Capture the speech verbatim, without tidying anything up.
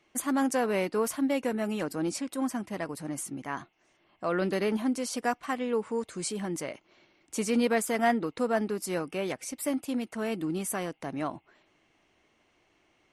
사망자 외에도 삼백여 명이 여전히 실종 상태라고 전했습니다. 언론들은 현지 시각 팔 일 오후 두 시 현재 지진이 발생한 노토반도 지역에 약 십 센티미터의 눈이 쌓였다며